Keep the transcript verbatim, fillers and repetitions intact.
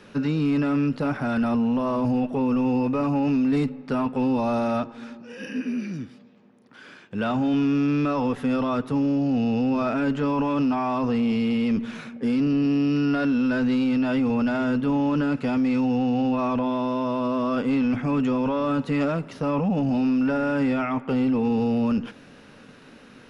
الذين امتحن الله قلوبهم للتقوى لهم مغفرة وأجر عظيم إن الذين ينادونك من وراء الحجرات أكثرهم لا يعقلون